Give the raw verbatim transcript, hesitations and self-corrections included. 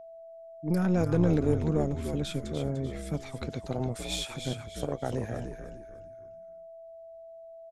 لا لا، ده انا اللي جايبه له على الفلاشة يتفتحه كده طالما مفيش حاجة هتفرج عليها يعني.